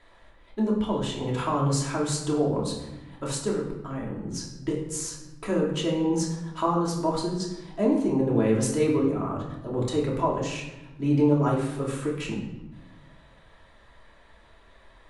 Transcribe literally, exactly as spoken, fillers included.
In the polishing at harness house doors, of stirrup irons, bits, curb chains, harness bosses, anything in the way of a stable yard that will take a polish, leading a life of friction.